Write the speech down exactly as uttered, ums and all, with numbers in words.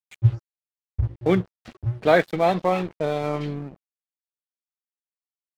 Und gleich zum Anfang, ähm,